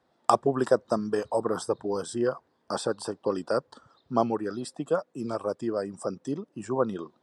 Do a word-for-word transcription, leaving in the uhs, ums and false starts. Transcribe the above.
Ha publicat també obres de poesia, assaig d'actualitat, memorialística i narrativa infantil i juvenil.